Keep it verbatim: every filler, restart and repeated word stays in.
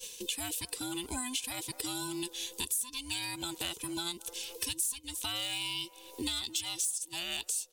Traffic cone, an orange traffic cone that's sitting there month after month could signify not just that